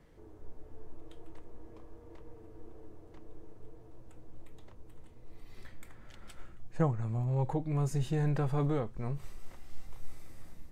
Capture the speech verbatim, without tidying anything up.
Ja, dann wollen wir mal gucken, was sich hier hinter verbirgt, ne?